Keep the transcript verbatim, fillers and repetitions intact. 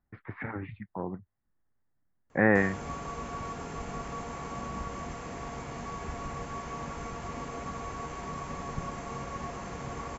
Especialista em pobre. É,